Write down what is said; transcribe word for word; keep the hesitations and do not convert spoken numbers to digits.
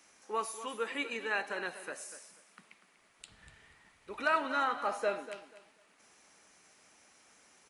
وَالصُّبْحِ إِذَا تَنَفَّسْ. Donc là, on a un qasam.